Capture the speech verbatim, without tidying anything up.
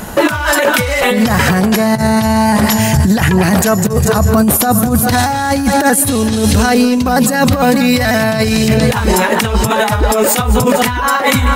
लहंगा लहंगा जब अपन सब उठाई त सुन भाई मजा बड़ी आई।